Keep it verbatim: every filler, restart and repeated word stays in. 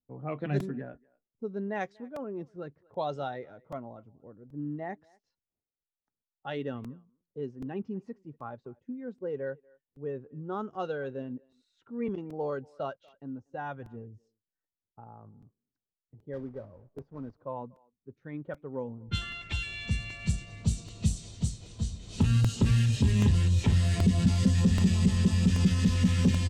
So how can the, I forget? So the next, we're going into like quasi uh, chronological order. The next item is nineteen sixty-five, so two years later, with none other than Screaming Lord Sutch and the Savages. Um, and here we go. This one is called The Train Kept A-Rollin'.